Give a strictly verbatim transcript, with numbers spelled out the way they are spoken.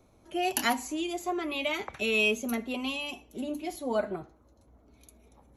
Que así, de esa manera, eh, se mantiene limpio su horno.